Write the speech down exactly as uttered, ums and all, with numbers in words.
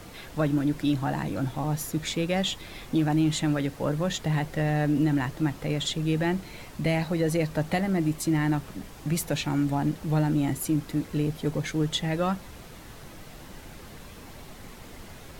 vagy mondjuk inhaláljon, ha az szükséges. Nyilván én sem vagyok orvos, tehát nem látom át teljességében, de hogy azért a telemedicinának biztosan van valamilyen szintű létjogosultsága.